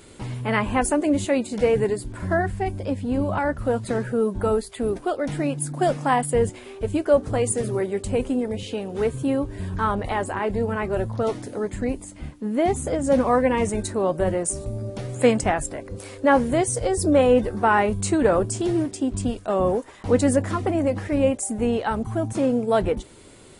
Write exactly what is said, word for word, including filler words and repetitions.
And I have something to show you today that is perfect if you are a quilter who goes to quilt retreats, quilt classes, if you go places where you're taking your machine with you, um, as I do when I go to quilt retreats. This is an organizing tool that is fantastic. Now this is made by Tutto, T U T T O, which is a company that creates the um, quilting luggage.